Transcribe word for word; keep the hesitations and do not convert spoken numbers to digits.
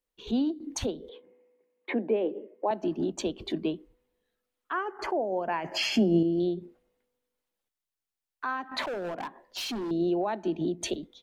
he take today? What did he take today? Atora chi. Atora chi. What did he take?